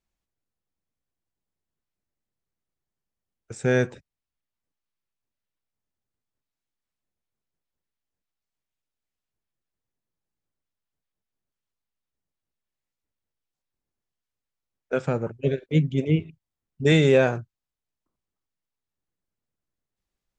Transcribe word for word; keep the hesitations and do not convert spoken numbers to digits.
ساتر. دفع للراجل مية جنيه؟ ليه يعني؟